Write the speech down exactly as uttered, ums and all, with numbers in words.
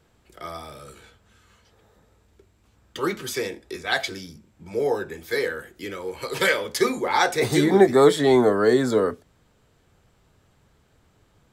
uh, three percent is actually more than fair, you know. Well, two, I take two. Are you negotiating a raise or